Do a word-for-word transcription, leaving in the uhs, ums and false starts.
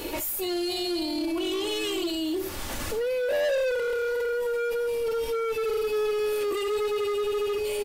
Sim, oui. Oui.